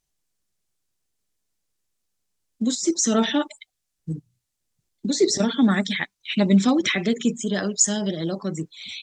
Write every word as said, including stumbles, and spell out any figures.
بصي بصراحة بصي بصراحة معاكي حق، احنا بنفوت حاجات كتيرة قوي بسبب العلاقة دي.